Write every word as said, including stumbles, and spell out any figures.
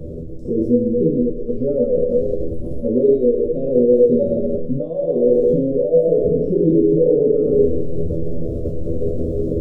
was an English journalist, a radio analyst, and a novelist who also contributed to over